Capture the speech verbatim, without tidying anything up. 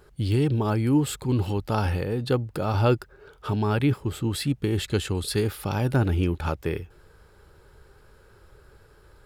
یہ مایوس کن ہوتا ہے جب گاہک ہماری خصوصی پیشکشوں سے فائدہ نہیں اٹھاتے۔